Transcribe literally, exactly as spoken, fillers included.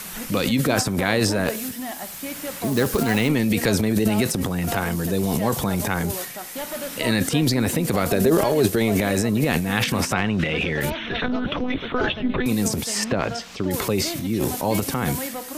But you've got some guys that they're putting their name in because maybe they didn't get some playing time or they want more playing time. And a team's going to think about that. They were always bringing guys in. You got National Signing Day here, December twenty-first. You're bringing in some studs to replace you all the time.